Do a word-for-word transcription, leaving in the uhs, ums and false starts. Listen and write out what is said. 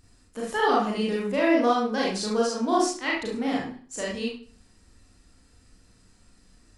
"The fellow had either very long legs or was a most active man," said he.